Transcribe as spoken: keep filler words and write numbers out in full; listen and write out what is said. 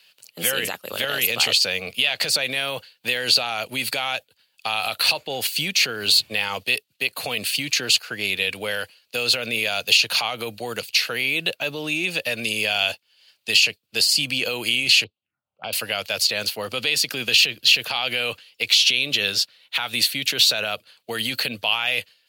and very, see exactly what very it is. Very interesting. But. Yeah, because I know there's uh, we've got uh, a couple futures now, Bit, Bitcoin futures created, where those are on the uh, the Chicago Board of Trade, I believe, and the uh, the the C B O E. I forgot what that stands for, but basically the Ch- Chicago exchanges have these futures set up where you can buy